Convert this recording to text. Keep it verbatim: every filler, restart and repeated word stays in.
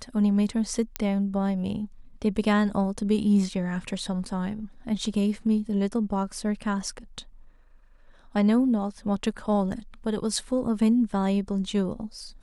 only made her sit down by me. They began all to be easier after some time, and she gave me the little box or casket. I know not what to call it, but it was full of invaluable jewels,